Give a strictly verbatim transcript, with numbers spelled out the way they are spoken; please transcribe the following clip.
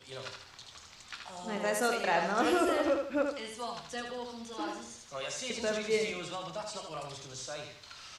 You know. Oh, no, that's otra, ¿no? Is what? Don't walk onto ladders. Oh, yeah, see, it's introduced to you as well, but that's not what I was going to say.